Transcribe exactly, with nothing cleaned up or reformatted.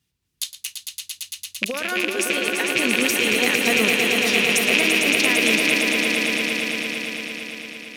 Goron dutse ƙaton dutse ne a Kano da ke da tsananin tarihi.